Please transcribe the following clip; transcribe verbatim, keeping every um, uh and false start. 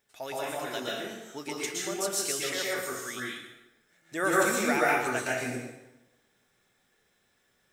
Polyphonic Unlimited will get two months of Skillshare for free. There are a few rappers that can